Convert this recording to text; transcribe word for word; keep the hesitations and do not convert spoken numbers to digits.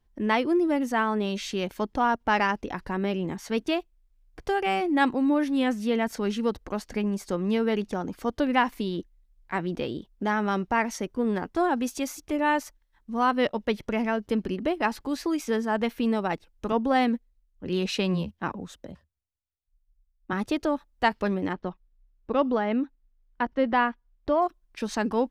najuniverzálnejšie fotoaparáty a kamery na svete, ktoré nám umožnia zdieľať svoj život prostredníctvom neuveriteľných fotografií a videí. Dám vám pár sekúnd na to, aby ste si teraz v hlave opäť prehrali ten príbeh a skúsili sa zadefinovať problém, riešenie a úspech. Máte to? Tak poďme na to. Problém, a teda to, čo sa GoPro